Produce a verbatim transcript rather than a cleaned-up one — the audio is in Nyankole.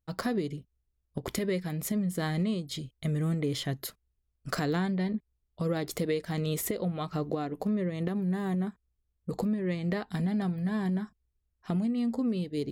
akabiri okutebeekanisa emizaano egi emirundi eshatu nka London olwagitebeekaniise omu mwaka gwa rukumi rwenda munaana rukumi rwenda ana na munaana hamwe n'enkumi ibiri